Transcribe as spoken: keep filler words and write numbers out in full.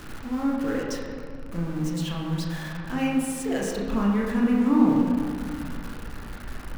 Margaret, Missus Chalmers, I insist upon your coming home.